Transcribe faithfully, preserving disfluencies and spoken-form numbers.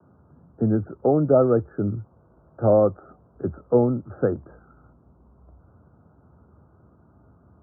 in its own direction towards its own fate.